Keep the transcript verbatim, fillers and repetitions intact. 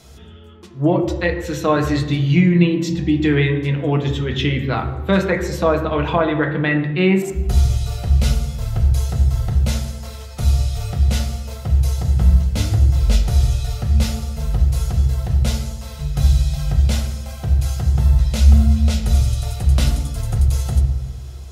What exercises do you need to be doing in order to achieve that? First exercise that I would highly recommend is